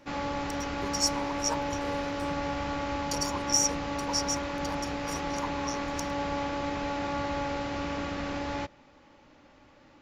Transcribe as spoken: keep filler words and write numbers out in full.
Lotissement Les Amours Clairs, quatre-vingt-dix-sept trois cent cinquante-quatre Rémy-Grange.